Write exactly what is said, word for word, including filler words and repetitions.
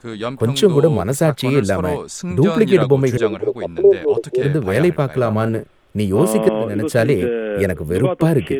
கொஞ்சம் கூட மனசாட்சியே இல்லாம டூப்ளிகேட் பொம்மைகள் இருந்து வேலை பார்க்கலாமான்னு நீ யோசிக்கிறது நினைச்சாலே எனக்கு வெறுப்பா இருக்கு.